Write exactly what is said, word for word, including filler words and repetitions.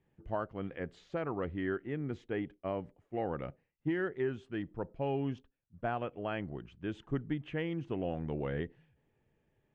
Parkland, et cetera here in the state of Florida. Here is the proposed ballot language. This could be changed along the way.